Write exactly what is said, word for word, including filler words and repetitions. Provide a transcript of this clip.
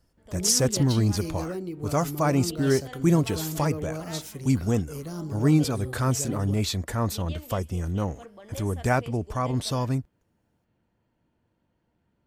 that sets Marines apart. With our fighting spirit, we don't just fight battles, we win them. Marines are the constant our nation counts on to fight the unknown. And through adaptable problem solving,